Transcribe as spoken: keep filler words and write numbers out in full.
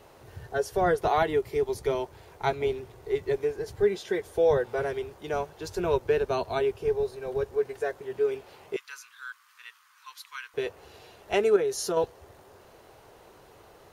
As far as the audio cables go, I mean, it, it, it's pretty straightforward, but I mean, you know, just to know a bit about audio cables, you know, what, what exactly you're doing, it doesn't hurt, and it helps quite a bit. Anyways, so